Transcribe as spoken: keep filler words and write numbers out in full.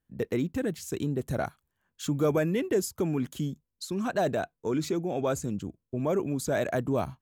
da ɗari tara da casa'in da tara. Shugabannin da suka mulki sun haɗa da Olusegun Obasanjo, Umaru Musa 'Yar'aduwa,